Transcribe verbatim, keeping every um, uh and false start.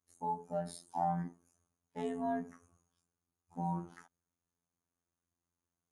focus on tailored code